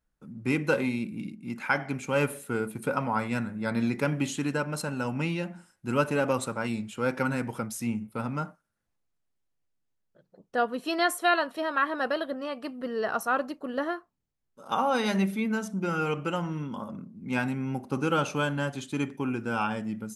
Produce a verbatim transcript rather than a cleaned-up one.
بيبدأ ي- يتحجم شوية في في فئة معينة. يعني اللي كان بيشتري ده مثلا لو مية، دلوقتي لا بقوا سبعين، شوية كمان هيبقوا خمسين، فاهمة؟ طب في ناس فعلا فيها معاها مبالغ ان هي تجيب الاسعار دي كلها؟ اه يعني في ناس ب- ربنا م- يعني مقتدرة شوية انها تشتري بكل ده عادي. بس